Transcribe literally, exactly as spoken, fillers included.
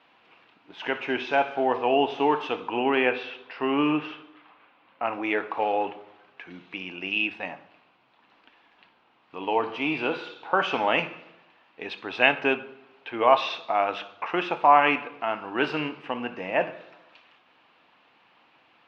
The Scriptures set forth all sorts of glorious truths, and we are called to believe them. The Lord Jesus, personally, is presented to us as crucified and risen from the dead.